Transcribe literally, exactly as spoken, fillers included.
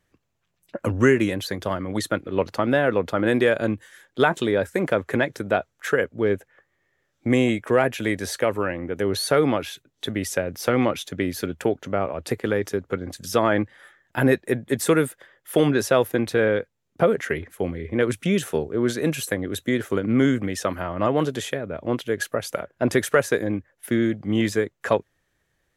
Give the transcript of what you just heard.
a really interesting time. And we spent a lot of time there, a lot of time in India. And latterly, I think I've connected that trip with me gradually discovering that there was so much to be said, so much to be sort of talked about, articulated, put into design. And it, it, it sort of formed itself into poetry for me. You know, it was beautiful. It was interesting. It was beautiful. It moved me somehow. And I wanted to share that. I wanted to express that. And to express it in food, music, culture.